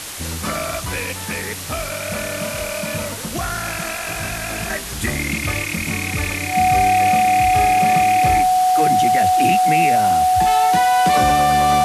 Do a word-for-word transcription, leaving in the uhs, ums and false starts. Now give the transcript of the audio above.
Couldn't you just eat me up?